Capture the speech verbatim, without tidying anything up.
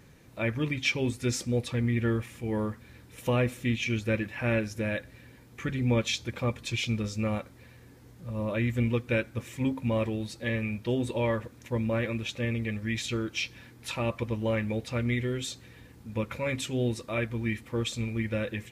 I really chose this multimeter for five features that it has that pretty much the competition does not. Uh, I even looked at the Fluke models, and those are, from my understanding and research, top of the line multimeters. But Klein Tools, I believe personally that if